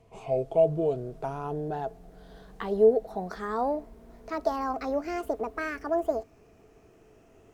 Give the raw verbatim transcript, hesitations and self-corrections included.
เขาก็บ่นตามแบบอายุของเขาถ้าแกลองอายุห้าสิบแบบป้าเขาบ้างสิ